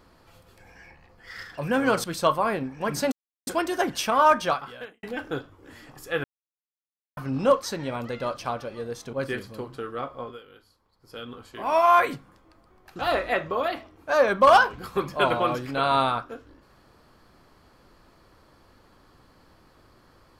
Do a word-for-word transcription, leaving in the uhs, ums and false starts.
I've never noticed we saw iron. Like, since when do they charge at you? Yeah. It's have nuts in your hand, they don't charge at you this do. Where's you have to talk to a rat? Oh, there it is. I'm not sure. Oi! Hey, Ed boy! Hey, boy! Oh, oh nah.